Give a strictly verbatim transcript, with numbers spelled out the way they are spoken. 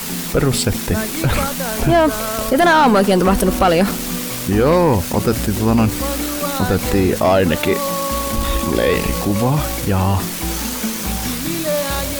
Perussetti. Joo, ja tänä aamuakin on tapahtunut paljon. Joo, otettiin tota noin, otettiin ainakin leirikuvaa ja